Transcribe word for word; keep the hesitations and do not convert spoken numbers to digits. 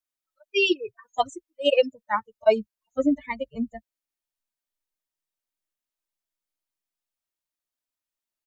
احفظي هتخلصي الكلية امتى بتاعتك؟ طيب هتخلصي امتحاناتك امتى؟